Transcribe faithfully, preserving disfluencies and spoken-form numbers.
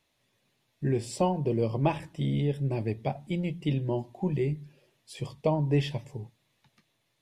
Le sang de leurs martyrs n'avait pas inutilement coulé sur tant d'échafauds.